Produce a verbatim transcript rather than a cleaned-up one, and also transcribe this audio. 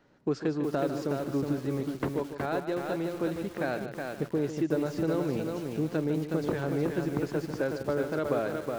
Os resultados são frutos de uma equipe focada e altamente qualificada, reconhecida nacionalmente, juntamente com as ferramentas e processos certos para o trabalho.